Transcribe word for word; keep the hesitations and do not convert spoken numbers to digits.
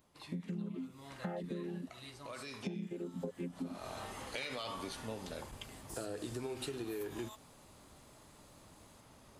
Dans le monde actuel, les anciens... aim of this movement. Euh, il demande quel est le... le...